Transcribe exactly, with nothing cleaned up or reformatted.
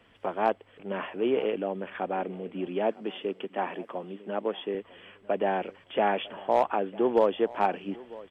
فقط نحوه اعلام خبر مدیریت بشه که تحریک‌آمیز نباشه و در جشن‌ها از دو واژه پرهیز